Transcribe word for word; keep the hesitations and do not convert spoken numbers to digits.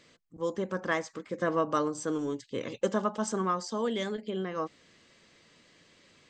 Voltei pra trás porque tava balançando muito. que- Eu tava passando mal só olhando aquele negócio.